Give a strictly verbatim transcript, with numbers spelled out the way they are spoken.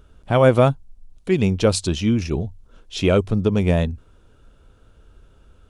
However, feeling just as usual, she opened them again.